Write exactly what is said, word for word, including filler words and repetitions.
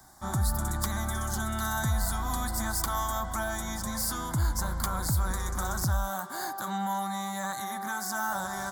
Твой день уже наизусть, я снова произнесу: закрой свои глаза, там молния и гроза.